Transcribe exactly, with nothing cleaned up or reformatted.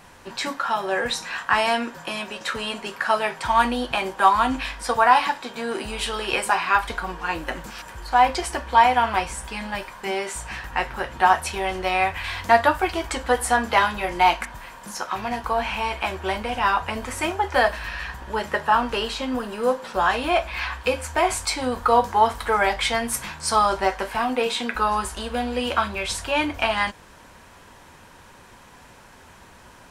two colors. I am in between the color Tawny and Dawn, so what I have to do usually is I have to combine them. So I just apply it on my skin like this. I put dots here and there. Now don't forget to put some down your neck. So I'm gonna go ahead and blend it out, and the same with the with the foundation. When you apply it, it's best to go both directions so that the foundation goes evenly on your skin and